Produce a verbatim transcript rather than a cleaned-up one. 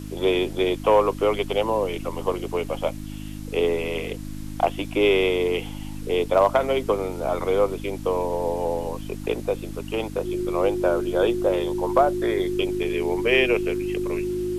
de, de todo lo peor que tenemos es lo mejor que puede pasar. Eh, así que eh, trabajando ahí con alrededor de ciento setenta, ciento ochenta, ciento noventa brigadistas en combate, gente de bomberos, servicio provincial.